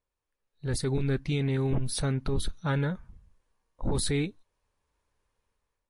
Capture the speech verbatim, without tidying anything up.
La segunda tiene un santos Ana, Jose.